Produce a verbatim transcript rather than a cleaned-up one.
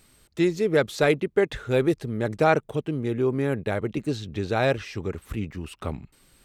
تِہنٛزِ web سایٹہٕ پٮ۪ٹھ ہٲیِتھ مٮ۪قدار کھۄتہٕ مِلٮ۪و مےٚ diabetics desire sugar free juice کم